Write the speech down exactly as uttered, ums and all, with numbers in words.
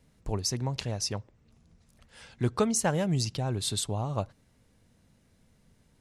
pour le segment création. Le commissariat musical ce soir